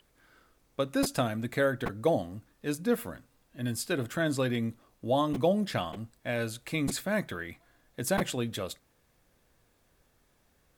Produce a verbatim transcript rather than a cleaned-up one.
But this time the character Gong is different, and instead of translating Wang Gongchang as King's Factory, it's actually just